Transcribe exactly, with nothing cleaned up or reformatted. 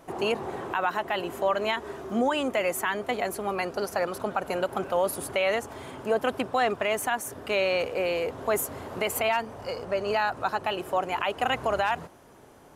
a Baja California, muy interesante, ya en su momento lo estaremos compartiendo con todos ustedes, y otro tipo de empresas que eh, pues desean eh, venir a Baja California. Hay que recordar